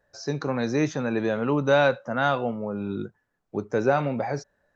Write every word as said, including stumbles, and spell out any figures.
السينكرونايزيشن اللي بيعملوه ده، التناغم وال... والتزامن، بحس